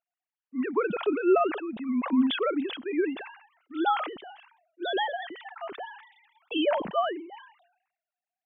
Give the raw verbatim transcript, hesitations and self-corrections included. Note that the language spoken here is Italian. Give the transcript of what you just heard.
sulla mia superiorità. No, tesoro, non è la stessa cosa. Io ho voglia.